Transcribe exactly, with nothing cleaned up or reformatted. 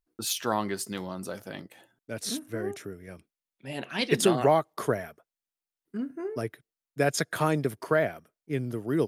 the strongest new ones, I think. That's mm-hmm. very true, yeah. Man, I did It's not... a rock crab. Mm-hmm. Like, that's a kind of crab in the real